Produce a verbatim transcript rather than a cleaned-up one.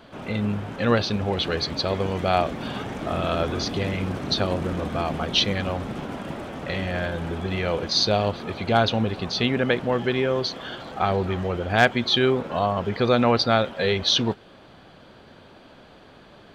in interested in horse racing, tell them about uh, this game, tell them about my channel and the video itself. If you guys want me to continue to make more videos, I will be more than happy to, uh, because I know it's not a super